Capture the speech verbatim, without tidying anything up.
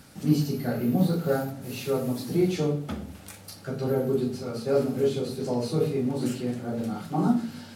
мистика и музыка, еще одну встречу, которая будет связана прежде всего с философией музыки Рабина Ахмана.